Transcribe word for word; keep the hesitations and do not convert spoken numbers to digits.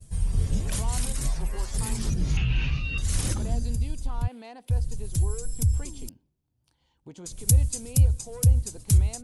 promised before time was, but has in due time manifested his word through preaching, which was committed to me according to the commandment